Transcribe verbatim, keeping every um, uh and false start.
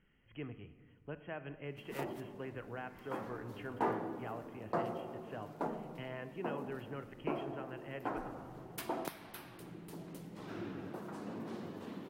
It's gimmicky. Let's have an edge-to-edge display that wraps over in terms of Galaxy S Edge itself. And, you know, there's notifications on that edge, but